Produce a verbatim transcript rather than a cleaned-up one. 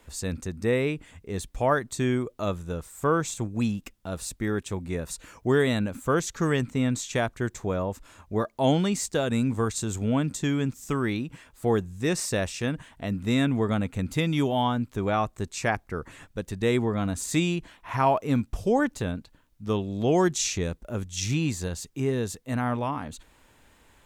And today is part two of the first week of spiritual gifts. We're in First Corinthians chapter twelve. We're only studying verses one, two, and three for this session, and then we're going to continue on throughout the chapter. But today we're going to see how important the lordship of Jesus is in our lives.